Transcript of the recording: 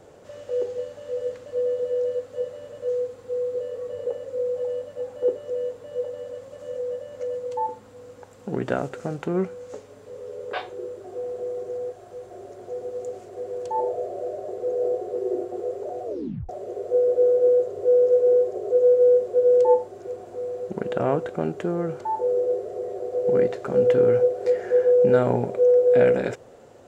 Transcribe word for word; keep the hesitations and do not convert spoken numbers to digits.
Without contour. Without contour. With contour. Now R F.